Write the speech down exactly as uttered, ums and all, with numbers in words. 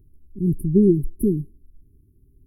inte vete.